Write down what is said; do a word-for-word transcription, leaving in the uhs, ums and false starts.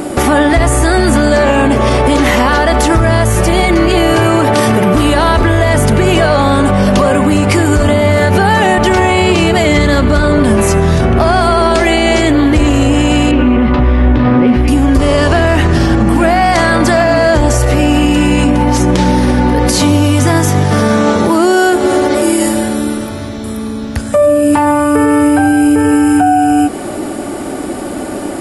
For lessons learned and how to trust in you, that we are blessed beyond what we could ever dream, in abundance or in need. And if you never grant us peace, but Jesus, would you please?